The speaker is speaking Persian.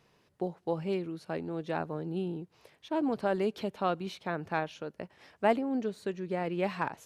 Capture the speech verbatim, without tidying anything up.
بحبوحه روزهای نوجوانی شاید مطالعه کتابیش کمتر شده، ولی اون جستجوگریه هست.